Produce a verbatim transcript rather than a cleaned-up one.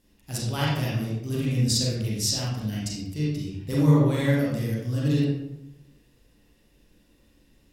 As a black family living in the segregated South in nineteen fifty, they were aware of their limited